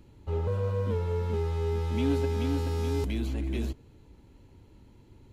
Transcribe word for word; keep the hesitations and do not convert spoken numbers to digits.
Music, music, music is